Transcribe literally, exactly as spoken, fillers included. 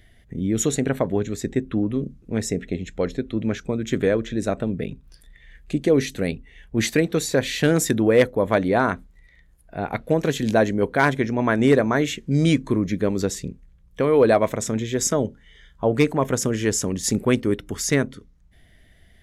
E eu sou sempre a favor de você ter tudo, não é sempre que a gente pode ter tudo, mas quando tiver, utilizar também. O que, que é o strain? O strain trouxe a chance do eco avaliar a, a contratilidade miocárdica de uma maneira mais micro, digamos assim. Então eu olhava a fração de ejeção, alguém com uma fração de ejeção de cinquenta e oito por cento,